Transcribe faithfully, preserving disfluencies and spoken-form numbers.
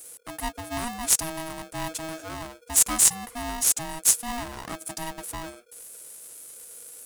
A group of men standing on a bridge in the river, discussing crews to its funeral of the day before.